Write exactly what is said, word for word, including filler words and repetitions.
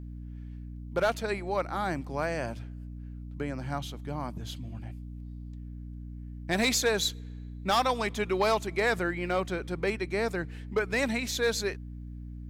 But I tell you what, I am glad to be in the house of God this morning. And he says, not only to dwell together, you know, to, to be together, but then he says that